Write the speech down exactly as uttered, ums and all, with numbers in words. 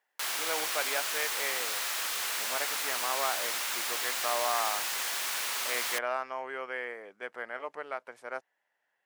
Y me gustaría hacer, eh, ¿cómo era que se llamaba el chico que estaba, eh, que era novio de, de Penélope en la tercera?